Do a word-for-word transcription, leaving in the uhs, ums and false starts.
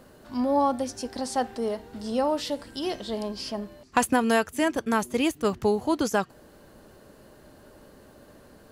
молодости, красоты девушек и женщин. Основной акцент на средствах по уходу за